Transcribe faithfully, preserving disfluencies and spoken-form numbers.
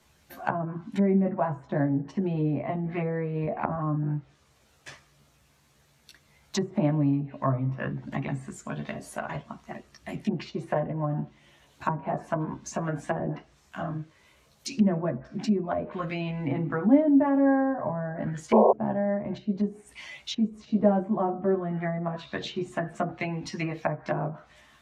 um, very Midwestern to me, and very um, just family oriented, I guess is what it is. So I love that. I think she said in one podcast, some someone said, um, do, you know, what do you like, living in Berlin better or in the States better? And she just, she she does love Berlin very much, but she said something to the effect of,